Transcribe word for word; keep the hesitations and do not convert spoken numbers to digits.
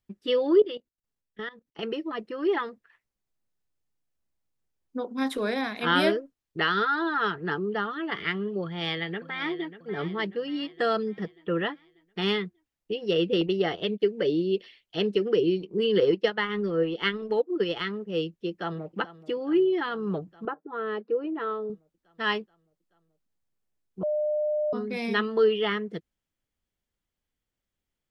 Chuối đi. À, em biết hoa chuối không? Nộm hoa chuối à? Em biết. Ừ, đó, nộm đó là ăn mùa hè là nó mát đó, nộm hoa chuối với tôm thịt rồi đó nha. Như vậy thì bây giờ em chuẩn bị em chuẩn bị nguyên liệu cho ba người ăn, bốn người ăn thì chỉ cần một bắp chuối, một bắp hoa chuối non thôi, Ok. năm mươi gram thịt